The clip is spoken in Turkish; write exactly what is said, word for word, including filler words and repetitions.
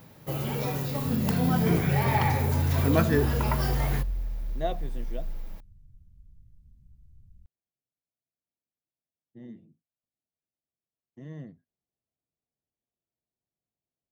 Ne yapıyorsun şu an? Hmm. Hmm.